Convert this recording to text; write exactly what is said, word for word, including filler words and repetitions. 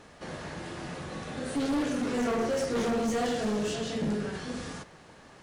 Pour finir, je vous présenterai ce que j'envisage comme recherche ethnographique.